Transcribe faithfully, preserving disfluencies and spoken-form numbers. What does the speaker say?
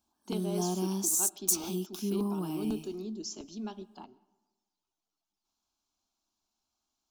Thérèse se trouve rapidement étouffée par la monotonie de sa vie maritale.